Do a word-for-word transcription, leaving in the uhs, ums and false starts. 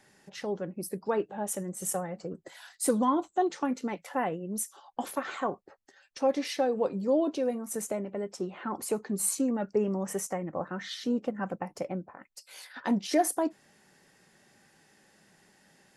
children who's the great person in society. So rather than trying to make claims, offer help. Try to show what you're doing on sustainability helps your consumer be more sustainable, how she can have a better impact. And just by